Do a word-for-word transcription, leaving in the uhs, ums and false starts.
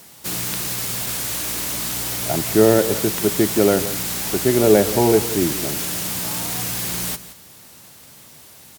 I'm sure at this particular, particularly holy season,